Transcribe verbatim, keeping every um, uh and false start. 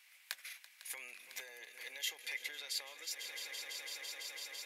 From the initial pictures I saw of this,